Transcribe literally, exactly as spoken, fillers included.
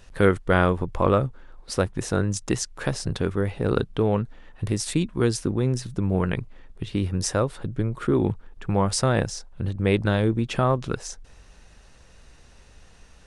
curved brow of Apollo was like the sun's disk crescent over a hill at dawn, and his feet were as the wings of the morning, but he himself had been cruel to Marsyas, and had made Niobe childless.